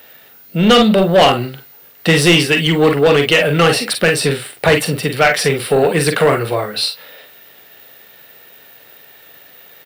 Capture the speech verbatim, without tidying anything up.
Number one disease that you would want to get a nice expensive patented vaccine for is the coronavirus.